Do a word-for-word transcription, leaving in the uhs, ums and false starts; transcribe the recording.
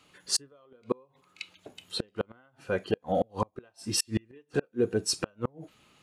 c'est vers le bas, tout simplement. Fait qu'on replace ici les vitres, le petit panneau.